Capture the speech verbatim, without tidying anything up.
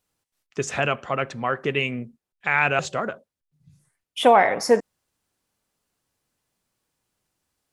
this head of product marketing at a startup? Sure. So